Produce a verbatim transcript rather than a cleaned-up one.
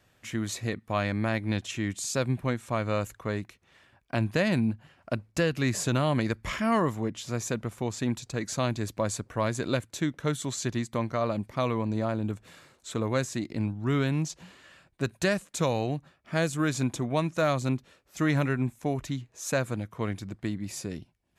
She was hit by a magnitude seven point five earthquake and then a deadly tsunami, the power of which, as I said before, seemed to take scientists by surprise. It left two coastal cities, Donggala and Palu, on the island of Sulawesi in ruins. The death toll has risen to one thousand three hundred forty-seven, according to the B B C.